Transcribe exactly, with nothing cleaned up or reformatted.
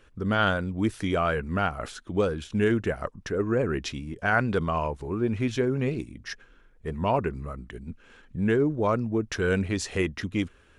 The man with the iron mask was, no doubt, a rarity and a marvel in his own age. In modern London, no one would turn his head to give